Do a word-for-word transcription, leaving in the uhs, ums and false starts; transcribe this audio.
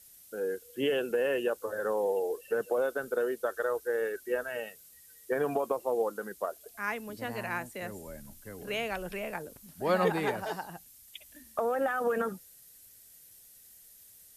eh, fiel de ella, pero después de esta entrevista creo que tiene, tiene un voto a favor de mi parte. Ay, muchas gracias. Qué bueno, qué bueno. Riégalo, riégalo. Buenos días. Hola, buenos